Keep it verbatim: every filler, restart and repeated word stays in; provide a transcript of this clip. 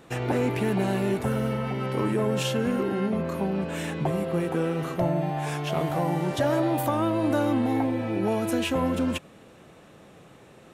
被偏爱的都有恃无恐，玫瑰的红，伤口绽放的梦握在手中。